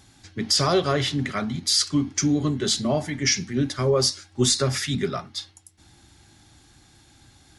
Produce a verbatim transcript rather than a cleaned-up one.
Mit zahlreichen Granitskulpturen des norwegischen Bildhauers Gustav Vigeland.